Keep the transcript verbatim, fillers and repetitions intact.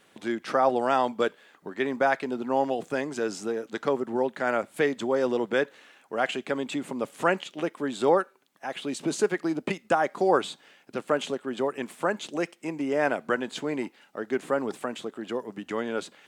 to travel around, but we're getting back into the normal things as the, the COVID world kind of fades away a little bit. We're actually coming to you from the French Lick Resort, actually specifically the Pete Dye course at the French Lick Resort in French Lick, Indiana. Brendan Sweeney, our good friend with French Lick Resort, will be joining us